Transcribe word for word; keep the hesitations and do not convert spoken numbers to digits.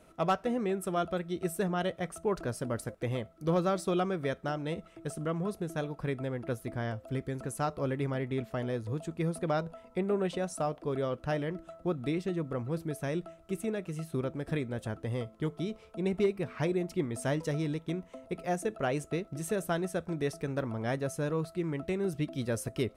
अब आते हैं मेन सवाल पर कि इससे हमारे एक्सपोर्ट कैसे बढ़ सकते हैं। दो हज़ार सोलह में वियतनाम ने इस ब्रह्मोस मिसाइल को खरीदने में इंटरेस्ट दिखाया। फिलीपींस के साथ ऑलरेडी हमारी डील फाइनलाइज हो चुकी है। उसके बाद इंडोनेशिया, साउथ कोरिया और थाईलैंड वो देश है जो ब्रह्मोस मिसाइल किसी न किसी सूरत में खरीदना चाहते हैं, क्योंकि इन्हें भी एक हाई रेंज की मिसाइल चाहिए, लेकिन एक ऐसे प्राइस पे जिसे आसानी से अपने देश के अंदर मंगाया जा सके और उसकी मेंटेनेंस भी की जा सके।